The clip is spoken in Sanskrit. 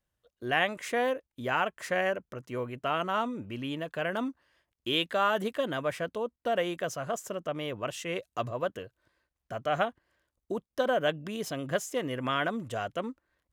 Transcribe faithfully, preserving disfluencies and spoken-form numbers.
ल्याङ्कशैर् यार्कशैर् प्रतियोगितानां विलीनीकरणम् एकाधिकनवशतोत्तरैकसहस्रतमे वर्षे अभवत्, ततः उत्तररग्बीसङ्घस्य निर्माणं जातम्,